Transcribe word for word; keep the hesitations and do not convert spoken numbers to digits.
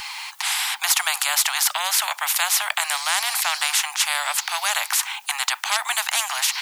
Mister Mengistu is also a professor and the Lannan Foundation Chair of Poetics in the Department of English